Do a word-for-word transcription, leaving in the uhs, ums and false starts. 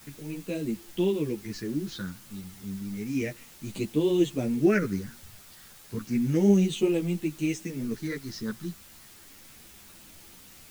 cuenta de todo lo que se usa en, en minería y que todo es vanguardia, porque no es solamente que es tecnología que se aplica.